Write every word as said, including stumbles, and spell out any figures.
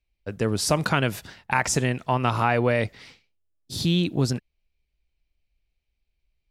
there was some kind of accident on the highway. He was an